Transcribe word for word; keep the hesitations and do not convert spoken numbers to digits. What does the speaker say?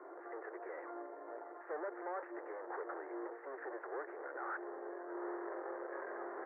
into the game. So let's launch the game quickly and see if it is working or not.